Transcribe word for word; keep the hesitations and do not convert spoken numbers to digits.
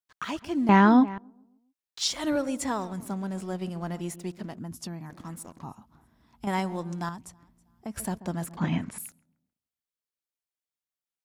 I can now generally tell when someone is living in one of these three commitments during our consult call, and I will not accept them as clients.